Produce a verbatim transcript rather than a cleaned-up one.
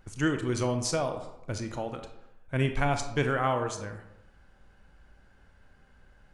withdrew to his own cell, as he called it, and he passed bitter hours there.